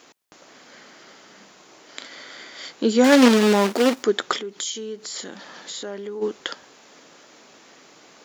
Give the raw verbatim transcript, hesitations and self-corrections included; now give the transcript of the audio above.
я не могу подключиться салют